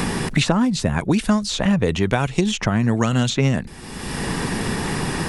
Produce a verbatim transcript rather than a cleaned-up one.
Besides that, we felt savage about his trying to run us in.